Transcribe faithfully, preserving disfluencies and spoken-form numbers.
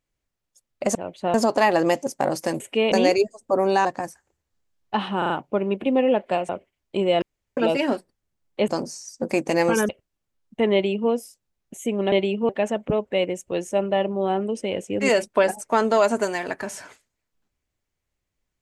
Esa O sea, es otra de las metas para usted. es que a mí, Tener hijos por un lado de la casa. ajá, por mí primero la casa, ideal. Los Las, hijos. es Entonces, ok, tenemos. para mí tener hijos sin una tener hijos, casa propia y después andar mudándose y así es Y muy después, complicado. ¿cuándo vas a tener la casa?